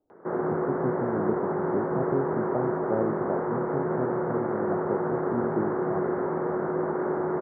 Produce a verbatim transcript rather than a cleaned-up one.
After taking a look at the database, we found stories about Vincent and Helena Laporte as soon being traveled.